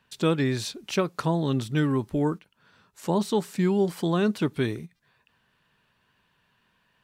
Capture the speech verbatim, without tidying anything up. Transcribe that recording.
Studies Chuck Collins' new report, Fossil Fuel Philanthropy.